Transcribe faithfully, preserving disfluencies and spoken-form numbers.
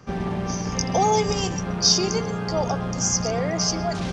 Well, I mean, she didn't go up the stairs. She went